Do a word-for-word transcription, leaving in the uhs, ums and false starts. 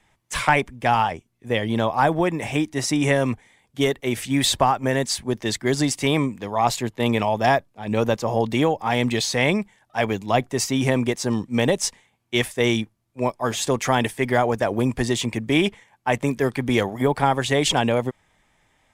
type guy there. You know, I wouldn't hate to see him get a few spot minutes with this Grizzlies team, the roster thing and all that. I know that's a whole deal. I am just saying I would like to see him get some minutes if they are still trying to figure out what that wing position could be. I think there could be a real conversation. I know every